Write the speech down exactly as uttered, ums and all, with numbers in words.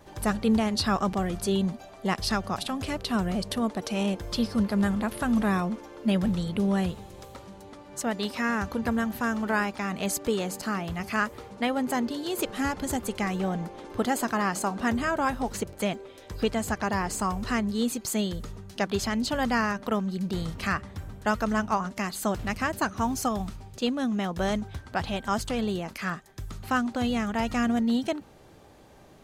จากดินแดนชาวอบอริจินและชาวเกาะช่องแคบทอร์เรสทั่วประเทศที่คุณกำลังรับฟังเราในวันนี้ด้วยสวัสดีค่ะคุณกำลังฟังรายการ เอส บี เอส ไทยนะคะในวันจันทร์ที่ยี่สิบห้าพฤศจิกายนพุทธศักราชสองพันห้าร้อยหกสิบเจ็ดคริสตศักราชสองพันยี่สิบสี่กับดิฉันชลดากรมยินดีค่ะเรากำลังออกอากาศสดนะคะจากห้องส่งที่เมืองเมลเบิร์นประเทศออสเตรเลียค่ะฟังตัวอย่างรายการวันนี้กัน